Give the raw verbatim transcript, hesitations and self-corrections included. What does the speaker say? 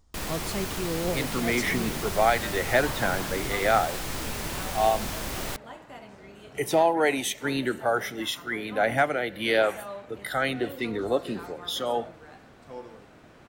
information provided ahead of time by A I. Um, it's already screened or partially screened. I have an idea of the kind of thing they're looking for. So